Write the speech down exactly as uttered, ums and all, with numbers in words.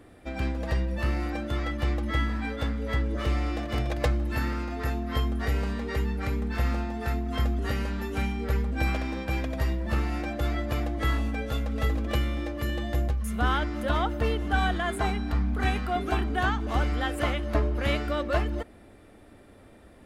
Svatopit dolaze, preko brda odlaze, preko brda